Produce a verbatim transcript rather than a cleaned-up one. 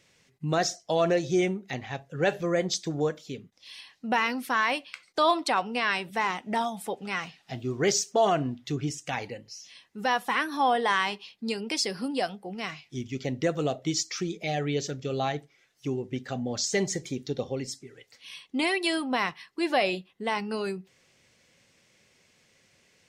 must honor him and have reverence toward him. Bạn phải tôn trọng Ngài và đầu phục Ngài. And you respond to his guidance. Và phản hồi lại những cái sự hướng dẫn của Ngài. If you can develop these three areas of your life, you will become more sensitive to the Holy Spirit. Nếu như mà quý vị là người